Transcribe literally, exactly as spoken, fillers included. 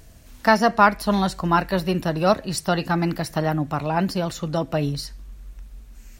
Cas a part són les comarques d'interior històricament castellanoparlants i el sud del país.